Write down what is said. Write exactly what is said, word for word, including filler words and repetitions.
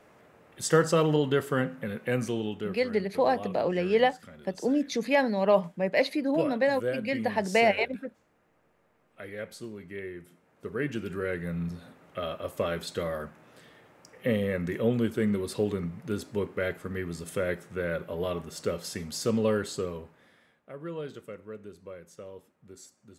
It starts out a little different and it ends a little الجلد اللي different, but a فوقها lot of تبقى the قليلة variants kind of the فتقومي same. تشوفيها من وراها ما يبقاش في دهون ما But بينها وبين that الجلد being حاجباها يعني said, I absolutely gave The Rage of the Dragon uh, a five star. And the only thing that was holding this book back for me was the fact that a lot of the stuff seemed similar. So I realized if I'd read this by itself, this this